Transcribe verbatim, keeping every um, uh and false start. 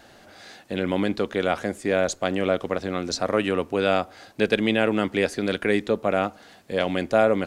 En el momento que la Agencia Española de Cooperación al Desarrollo lo pueda determinar, una ampliación del crédito para eh, aumentar o mejorar